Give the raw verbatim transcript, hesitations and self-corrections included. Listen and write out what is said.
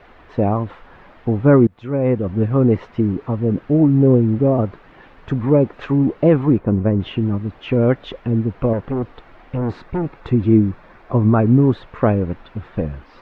self, or very dread of the honesty of an all-knowing God to break through every convention of the church and the pulpit and speak to you of my most private affairs.